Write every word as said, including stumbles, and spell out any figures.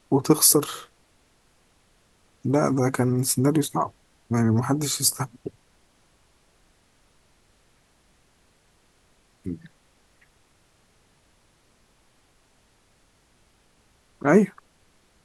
وتخسر. لا ده كان سيناريو صعب، يعني محدش يستحمل. ايوه.